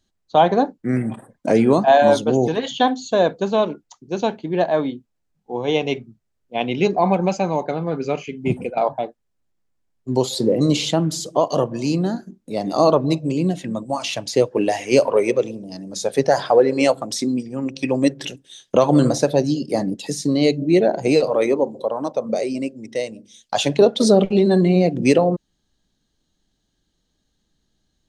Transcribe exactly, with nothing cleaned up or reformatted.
صح كده؟ امم ايوه آه بس ليه مظبوط. الشمس بتظهر بتظهر كبيرة قوي وهي نجم؟ يعني ليه القمر مثلا هو كمان ما بيظهرش كبير كده أو حاجة؟ بص، لان الشمس اقرب لينا، يعني اقرب نجم لينا في المجموعه الشمسيه كلها، هي قريبه لينا، يعني مسافتها حوالي مية وخمسين مليون كيلو متر. رغم المسافه دي يعني تحس ان هي كبيره، هي قريبه مقارنه باي نجم تاني. عشان كده بتظهر لنا ان هي كبيره.